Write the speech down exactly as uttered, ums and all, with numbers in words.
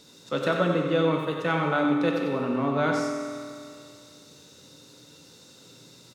so caɓanɗe jeegom feccama laabi tati wona nogas